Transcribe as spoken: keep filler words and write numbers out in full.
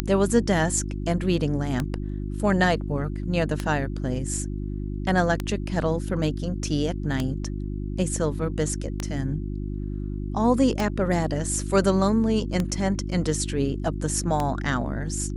There was a desk and reading lamp for night work near the fireplace, an electric kettle for making tea at night, a silver biscuit tin. All the apparatus for the lonely, intent industry of the small hours.